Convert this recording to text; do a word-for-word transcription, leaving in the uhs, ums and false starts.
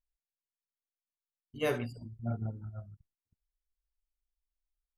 Iya bisa. Benar, benar, benar.